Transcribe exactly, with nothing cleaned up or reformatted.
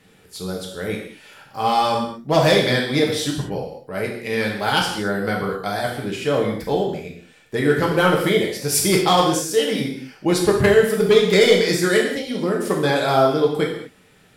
So that's great. Um, well, hey, man, we have a Super Bowl, right? And last year, I remember uh, after the show, you told me that you were coming down to Phoenix to see how the city was prepared for the big game. Is there anything you learned from that uh, little quick